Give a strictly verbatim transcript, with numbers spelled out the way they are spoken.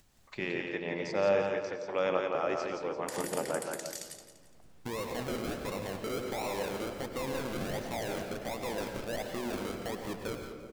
que tenían esa defensa full adelantada y se lo puede poner por contraataque.